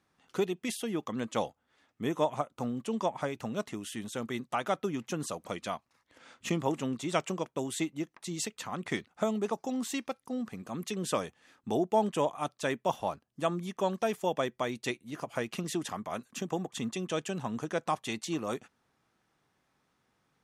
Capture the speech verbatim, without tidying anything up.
佢哋必須要咁樣做。美國係同中國係同一條船上邊，大家都要遵守規則。川普仲指責中國盜竊以知識產權，向美國公司不公平咁徵稅，冇幫助壓制北韓，任意降低貨幣幣值以及係傾銷產品。川普目前正在進行佢嘅答謝之旅。